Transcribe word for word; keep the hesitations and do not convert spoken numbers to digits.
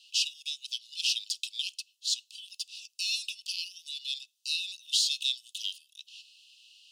serving with a mission to connect, support, and empower women in or seeking recovery.